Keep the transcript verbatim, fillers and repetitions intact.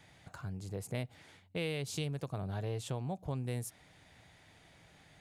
感じですね。えー、シーエム とかのナレーションもコンデンサ